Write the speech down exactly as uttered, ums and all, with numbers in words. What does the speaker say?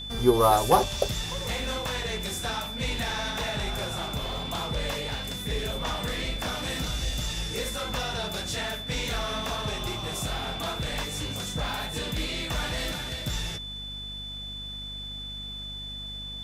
Your, uh, what?